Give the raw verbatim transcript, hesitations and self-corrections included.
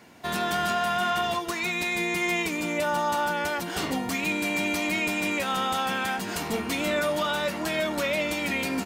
We are, we are, we're what we're waiting